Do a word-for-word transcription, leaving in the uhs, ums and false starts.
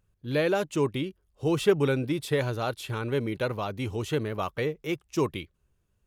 لیلہ چوٹی ہوشے بلندی چھ ہزار چھیانوے میٹر وادی ہوشے میں واقع ایک چوٹی